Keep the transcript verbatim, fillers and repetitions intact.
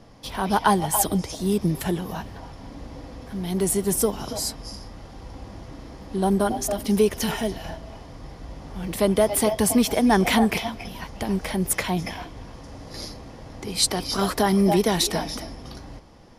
Ich habe alles und jeden verloren. Am Ende sieht es so aus. London ist auf dem Weg zur Hölle. Und wenn DedSec das nicht ändern kann, glaub mir, dann kann's keiner. Die Stadt brauchte einen Widerstand.